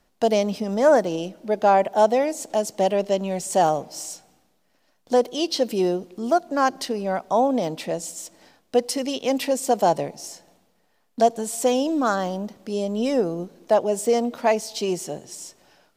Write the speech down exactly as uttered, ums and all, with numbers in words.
but in humility regard others as better than yourselves. Let each of you look not to your own interests, but to the interests of others. Let the same mind be in you that was in Christ Jesus,